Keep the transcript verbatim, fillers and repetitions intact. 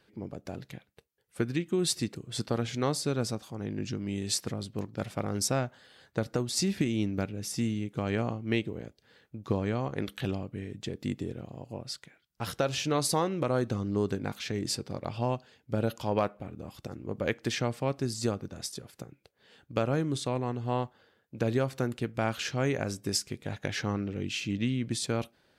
مبدل کرد. فدریکو استیتو، ستاره‌شناس رصدخانه نجومی استراسبورگ در فرانسه، در توصیف این بررسی گایا میگوید گایا انقلاب جدیدی را آغاز کرد. اخترشناسان برای دانلود نقشه ستاره ها به رقابت پرداختند و به اکتشافات زیاد دست یافتند. برای مثال آنها دریافتند که بخش‌هایی از دیسک کهکشان رای شیری بسیار